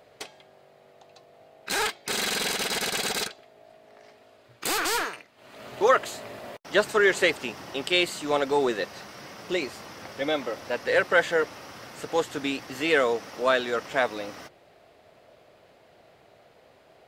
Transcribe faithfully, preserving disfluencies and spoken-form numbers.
Works! Just for your safety, in case you want to go with it. Please remember that the air pressure is supposed to be zero while you're traveling.